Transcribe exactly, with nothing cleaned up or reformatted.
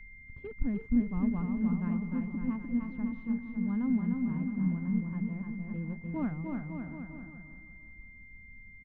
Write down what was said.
Two persons while walking by supposed to pass an obstruction, one on one side and one on the other. They will quarrel.